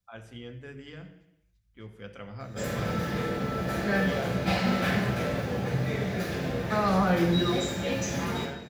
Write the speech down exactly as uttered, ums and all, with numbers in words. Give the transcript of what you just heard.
Al siguiente día, yo fui a trabajar, normal. Claro. Ay, no.